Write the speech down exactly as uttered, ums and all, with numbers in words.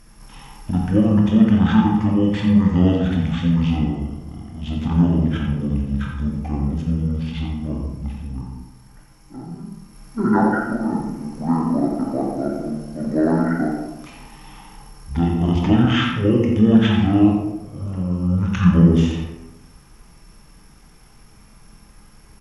Предполагам, това отражението малко има и на различни дошли за, за треньора, че не може да звучи по-крайно, в много се се това, без проблем. Не, няма проблем. Да разкажеш малко повече за Мики Иванов.